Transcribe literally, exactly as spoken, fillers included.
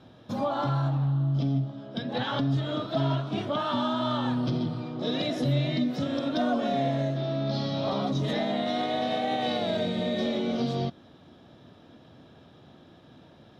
Down to Gorky Park, listening to the wind of change.